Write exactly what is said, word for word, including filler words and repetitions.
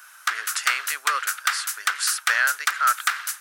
We have tamed a wilderness. We have spanned a continent.